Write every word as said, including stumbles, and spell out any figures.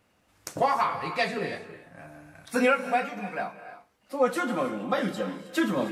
花哈的感受的，这女人不管就这么不了，这我就这么用，没有节目，就这么用。